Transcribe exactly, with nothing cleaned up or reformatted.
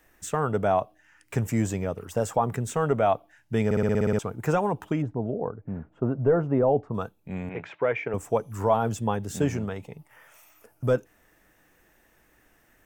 concerned about confusing others. That's why I'm concerned about being a because I want to please the Lord. Mm. So that there's the ultimate mm. expression of what drives my decision making. Mm. But